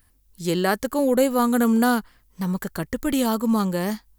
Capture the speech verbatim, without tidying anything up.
எல்லாத்துக்கும் உடை வாங்கணும்னா நமக்கு கட்டுப்படி ஆகுமாங்க?